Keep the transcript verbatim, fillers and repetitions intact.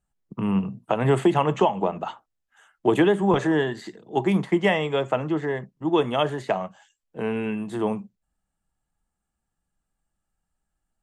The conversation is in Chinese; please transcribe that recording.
嗯，反正就非常的壮观吧。我觉得，如果是我给你推荐一个，反正就是如果你要是想，嗯，这种